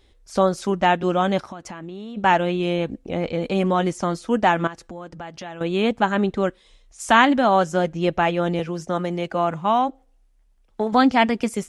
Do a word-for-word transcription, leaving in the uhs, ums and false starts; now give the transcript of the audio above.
سانسور در دوران خاتمی برای اعمال سانسور در مطبوعات و جراید و همینطور سلب آزادی بیان روزنامه نگارها عنوان کرده که